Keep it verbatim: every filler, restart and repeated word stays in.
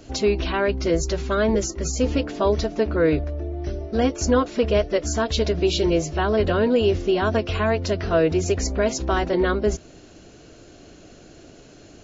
Two characters define the specific fault of the group. Let's not forget that such a division is valid only if the other character code is expressed by the numbers